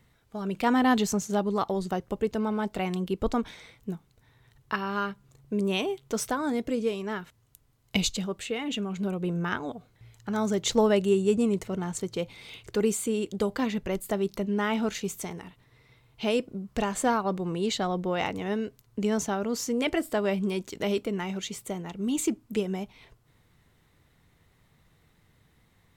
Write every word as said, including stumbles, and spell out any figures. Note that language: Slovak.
Volá mi kamarát, že som sa zabudla ozvať, popri tom mám mať tréningy, potom, no. A mne to stále nepríde enough. Ešte hlbšie, že možno robím málo. A naozaj človek je jediný tvor na svete, ktorý si dokáže predstaviť ten najhorší scenár. Hej, prasa, alebo myš, alebo ja neviem, dinosaurus si nepredstavuje hneď hej, ten najhorší scenár. My si vieme